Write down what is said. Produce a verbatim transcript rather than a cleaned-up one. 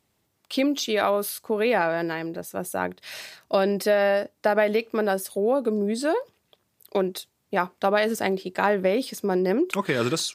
Kimchi aus Korea, wenn einem das was sagt. Und äh, dabei legt man das rohe Gemüse und ja, dabei ist es eigentlich egal, welches man nimmt. Okay, also das